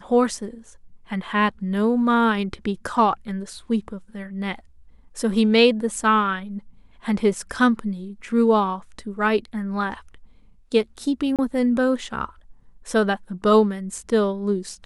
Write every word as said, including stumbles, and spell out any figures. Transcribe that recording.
horses, and had no mind to be caught in the sweep of their net. So he made the sign, and his company drew off to right and left, yet keeping within bowshot, so that the bowmen still loosed